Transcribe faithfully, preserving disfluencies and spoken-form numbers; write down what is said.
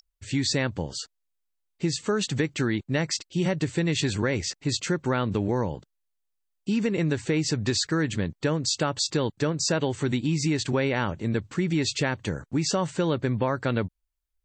few samples. His first victory. Next, he had to finish his race, his trip round the world. Even in the face of discouragement, don't stop still, don't settle for the easiest way out. In the previous chapter, we saw Philip embark on a